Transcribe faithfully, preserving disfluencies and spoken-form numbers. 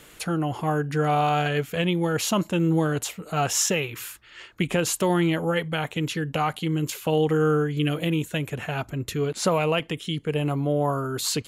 external hard drive, anywhere, something where it's uh, safe, because storing it right back into your documents folder, you know, anything could happen to it. So I like to keep it in a more secure